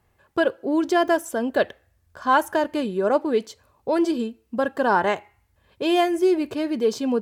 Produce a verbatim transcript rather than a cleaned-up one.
ਪਰ ਊਰਜਾ ਦਾ ਸੰਕਟ ਖਾਸ ਕਰਕੇ ਯੂਰਪ ਵਿੱਚ ਉਂਝ ਹੀ ਬਰਕਰਾਰ ਹੈ। ਏ ਐਨ ਜੀ ਵਿਖੇ ਵਿਦੇਸ਼ੀ